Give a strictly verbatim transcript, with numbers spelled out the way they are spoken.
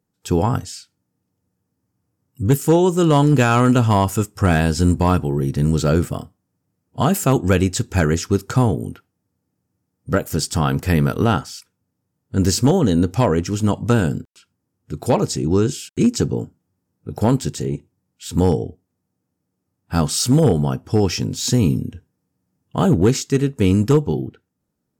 to ice. Before the long hour and a half of prayers and Bible reading was over, I felt ready to perish with cold. Breakfast time came at last, and this morning the porridge was not burnt. The quality was eatable, the quantity small. How small my portion seemed. I wished it had been doubled.